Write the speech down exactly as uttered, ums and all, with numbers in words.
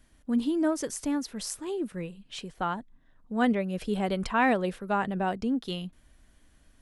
When he knows it stands for slavery, she thought, wondering if he had entirely forgotten about Dinky.